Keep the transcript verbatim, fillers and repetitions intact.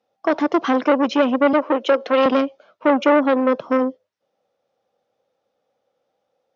কথাটো ভালকৈ বুজি আহিবলৈ সূৰ্যক ধৰিলে। সূৰ্যও সন্মত হ'ল।